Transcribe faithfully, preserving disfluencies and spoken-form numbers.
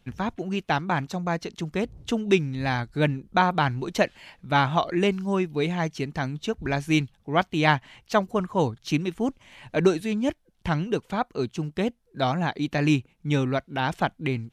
Pháp cũng ghi tám bàn trong ba trận chung kết, trung bình là gần ba bàn mỗi trận và họ lên ngôi với hai chiến thắng trước Brazil, Croatia trong khuôn khổ chín mươi phút. Đội duy nhất thắng được Pháp ở chung kết đó là Italy nhờ loạt đá phạt đền